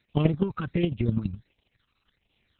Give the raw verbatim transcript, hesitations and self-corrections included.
ᱟᱬᱜᱚ ᱠᱟᱛᱮ ᱡᱚᱢᱟᱹᱧ